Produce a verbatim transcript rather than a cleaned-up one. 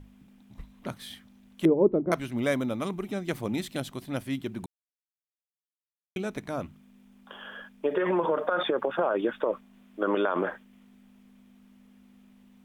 Εντάξει. Και όταν κάποιος μιλάει με έναν άλλον, μπορεί και να διαφωνήσει και να σηκωθεί να φύγει και από την κομμάτια. Μιλάτε καν. Γιατί έχουμε χορτάσει από αυτά, γι' αυτό δεν μιλάμε.